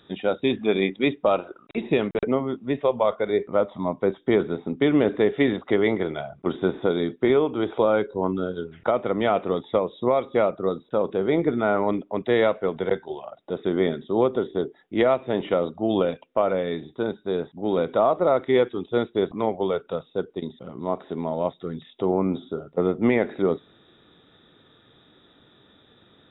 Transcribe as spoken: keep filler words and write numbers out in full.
cenšas izdarīt vispār visiem, bet nu, vislabāk arī vecumā pēc piecdesmit. Pirmie tie fiziskie vingrinājumi, kurus es arī pildu visu laiku, un katram jāatrod savs svars, jāatrod savu tie vingrinājumi, un, un tie jāpilda regulāri. Tas ir viens. Otrs ir jācenšas gulēt pareizi, censties gulēt ātrāk iet un censties nogulēt tās septiņas, maksimāli astoņas stundas. Tātad miegs ļoti